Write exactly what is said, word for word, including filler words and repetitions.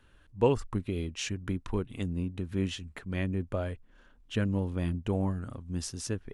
Both brigades should be put in the division commanded by General Van Dorn of Mississippi.